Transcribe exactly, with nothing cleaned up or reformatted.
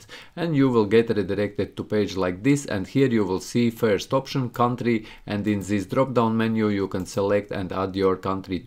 and you will get redirected to page like this, and here you will see first option country, and in this drop down menu you can select and add your country